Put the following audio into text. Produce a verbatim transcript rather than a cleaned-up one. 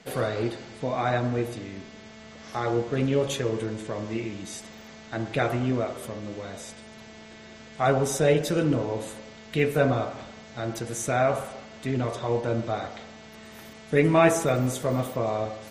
afraid, for I am with you. I will bring your children from the east and gather you up from the west. I will say to the north, give them up, and to the south, do not hold them back. Bring my sons from afar,